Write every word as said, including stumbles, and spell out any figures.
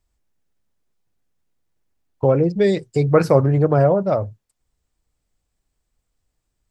College में एक बार सोनू निगम आया हुआ था।